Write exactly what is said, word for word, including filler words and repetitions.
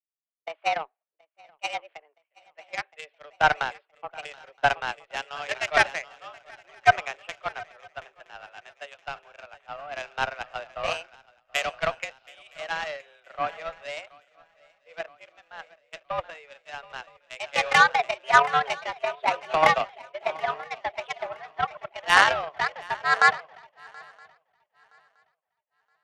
De cero. ¿Qué harías diferente? Disfrutar más. Disfrutar más. Ya no ir con... Nunca me enganché con absolutamente nada. La neta, yo estaba muy relajado. Era el más relajado de todos. Sí. Pero creo que sí era el rollo de divertirme más. Que todos se divirtieran más. Es que entraban desde el día uno en la estrategia. Y todo. Desde el día uno en la estrategia te vuelves loco porque te estás disfrutando. Estás nada más